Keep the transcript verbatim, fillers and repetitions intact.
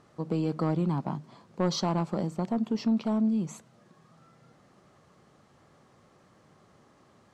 و به یه گاری نبند. با شرف و عزتم توشون کم نیست.